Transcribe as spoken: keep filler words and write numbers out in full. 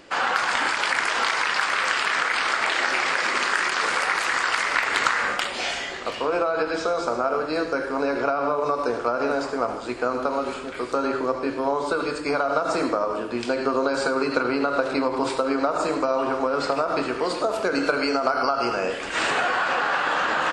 A povedal, že když jsem se narodil, tak on jak hrával na ten klarinet s těma muzikantama, když mě to tady chlapí, on se vždycky hrát na cymbál, že když někdo donesel litr vína, tak jim ho postavil na cymbál, že moje sa napíš, že postavte litr vína na klarinet.